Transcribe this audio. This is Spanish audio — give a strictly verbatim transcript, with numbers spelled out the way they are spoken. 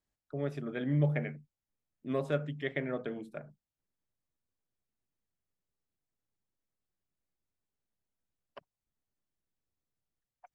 ¿cómo decirlo? Del mismo género. No sé a ti qué género te gusta.